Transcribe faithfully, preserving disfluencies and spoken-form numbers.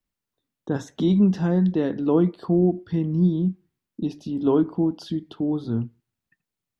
Das Gegenteil der Leukopenie ist die Leukozytose.